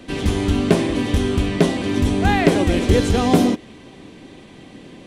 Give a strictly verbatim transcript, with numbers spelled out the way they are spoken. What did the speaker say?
Well, the hits on